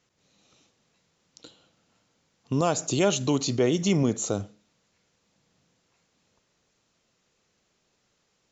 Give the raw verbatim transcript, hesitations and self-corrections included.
Настя, я жду тебя, иди мыться.